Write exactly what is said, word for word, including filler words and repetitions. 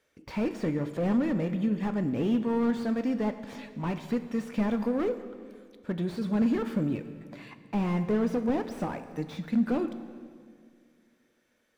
takes, or your family, or maybe you have a neighbor or somebody that might fit this category. Producers want to hear from you. And there is a website that you can go to.